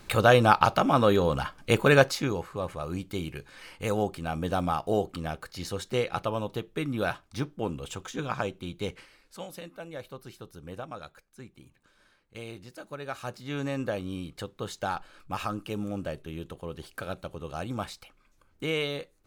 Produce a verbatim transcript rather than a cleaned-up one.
巨大な頭のような、えこれが宙をふわふわ浮いている、え大きな目玉、大きな口、そして頭のてっぺんにはじゅっぽんの触手が生えていて、その先端には一つ一つ目玉がくっついている。えー、実はこれがはちじゅうねんだいにちょっとした、まあ、版権問題というところで引っかかったことがありまして、で